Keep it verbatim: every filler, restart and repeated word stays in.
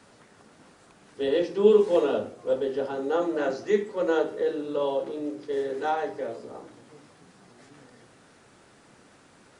بهش دور کند و به جهنم نزدیک کند الا این که نهی کردم.